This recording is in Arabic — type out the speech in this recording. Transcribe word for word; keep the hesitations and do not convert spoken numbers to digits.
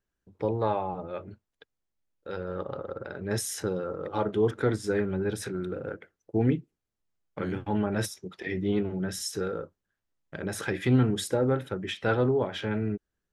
بتطلع آه، ناس هارد وركرز زي المدارس الحكومي، اللي مم. هم ناس مجتهدين وناس آه، ناس خايفين من المستقبل، فبيشتغلوا عشان